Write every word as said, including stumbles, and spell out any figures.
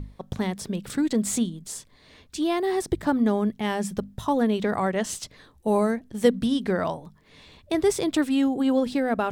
plants make fruit and seeds, Deanna has become known as the pollinator artist or the bee girl. In this interview, we will hear about